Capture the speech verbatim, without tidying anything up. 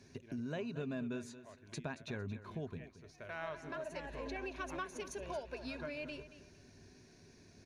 Labour members to back Jeremy Corbyn. Massive. Jeremy has massive support, but you really...